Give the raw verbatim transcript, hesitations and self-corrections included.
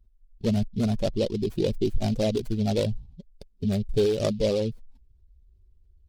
jönnek, jönnek up with the C S P fan card, which is another, you know, to uh, Bears.